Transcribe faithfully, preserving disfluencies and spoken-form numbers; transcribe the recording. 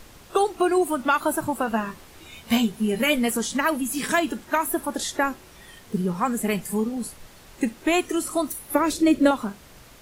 kumpen auf und machen sich auf den Weg. Beide rennen so schnell wie sie können durch die Gassen von der Stadt. Der Johannes rennt voraus. Der Petrus kommt fast nicht nach.